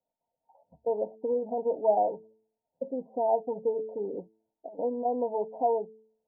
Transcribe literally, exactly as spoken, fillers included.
There were three hundred wells, fifty thousand gate keys, and innumerable colored